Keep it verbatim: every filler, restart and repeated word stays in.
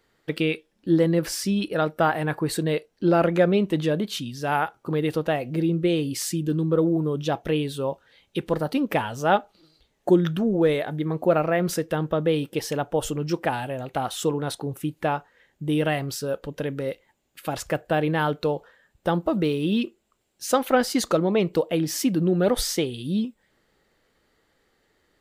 perché l'N F C in realtà è una questione largamente già decisa, come hai detto te, Green Bay seed numero uno già preso e portato in casa, col due abbiamo ancora Rams e Tampa Bay che se la possono giocare, in realtà solo una sconfitta dei Rams potrebbe far scattare in alto Tampa Bay. San Francisco al momento è il seed numero sei,